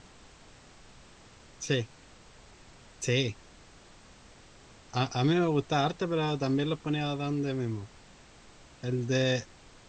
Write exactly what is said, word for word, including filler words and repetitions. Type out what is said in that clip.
Sí, sí. A, a mí me gustaba harto, pero también los ponía donde mismo. El de